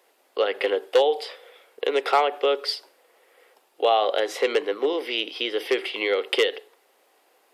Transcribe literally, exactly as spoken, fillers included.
like an adult in the comic books, while as him in the movie, he's a fifteen-year-old kid.